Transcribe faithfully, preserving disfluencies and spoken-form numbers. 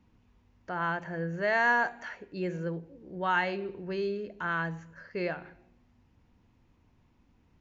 But that is why we are here.